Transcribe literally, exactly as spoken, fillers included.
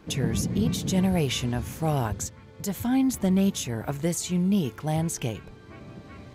Each generation of frogs defines the nature of this unique landscape.